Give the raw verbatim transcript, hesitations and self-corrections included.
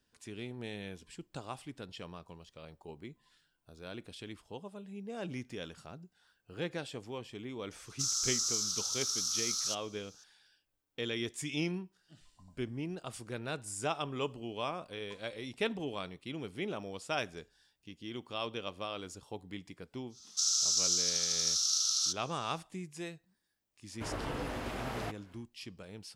קצירים, זה פשוט טרף לי את הנשמה כל מה שקרה עם קובי, אז היה לי קשה לבחור, אבל הנה עליתי על אחד. רגע השבוע שלי הוא על פריד פייטון דוחף את ג'יי קראודר אל היציאים במין הפגנת זעם לא ברורה, היא כן ברורה, אני כאילו מבין למה הוא עשה את זה, כי כאילו קראודר עבר על איזה חוק בלתי כתוב, אבל למה אהבתי את זה? כי זה הזכיר לי ילדות שבהם